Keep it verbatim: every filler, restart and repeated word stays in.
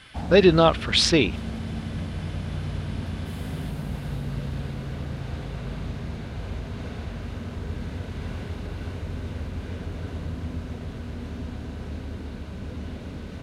they did not foresee.